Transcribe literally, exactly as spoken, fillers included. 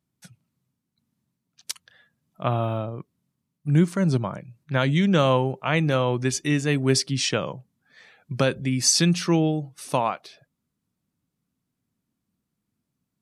uh, new friends of mine. Now, you know, I know this is a whiskey show, but the central thought